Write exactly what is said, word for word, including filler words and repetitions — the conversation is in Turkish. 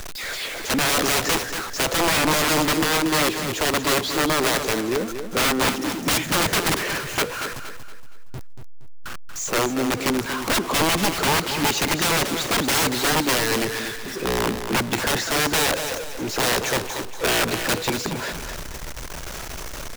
Zaten, zaten ormanlandırma olmuyor, şu çoğu da hepsi oluyor zaten diyor. Savunma bakın, konuda kavak bir şekilde yapmışlar, daha güzel bir yani. Ee, birkaç sayıda mesela çok e, dikkat çekilsin.